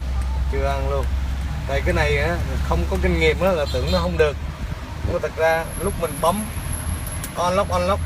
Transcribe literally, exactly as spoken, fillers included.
Chưa ăn luôn. Tại cái này á, không có kinh nghiệm á là tưởng nó không được. Nhưng mà thật ra lúc mình bấm on lock on lock